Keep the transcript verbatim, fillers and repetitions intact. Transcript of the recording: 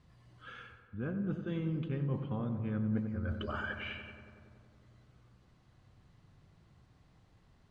Then the thing came upon him in a flash.